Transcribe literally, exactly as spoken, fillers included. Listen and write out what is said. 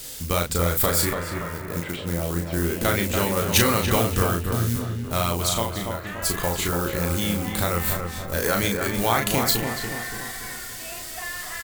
But uh, if I see interesting, I'll read through it. A guy named Jonah, Jonah Goldberg uh, was talking about cancel culture, and he kind of, I mean, why cancel?